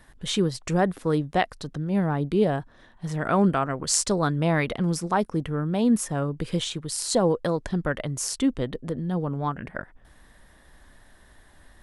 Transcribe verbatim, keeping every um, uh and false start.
but she was dreadfully vexed at the mere idea, as her own daughter was still unmarried and was likely to remain so because she was so ill-tempered and stupid that no one wanted her.